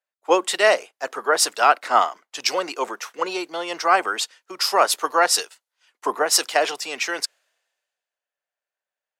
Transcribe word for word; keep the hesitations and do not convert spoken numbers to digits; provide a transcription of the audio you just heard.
Quote today at Progressive dot com to join the over twenty-eight million drivers who trust Progressive. Progressive Casualty Insurance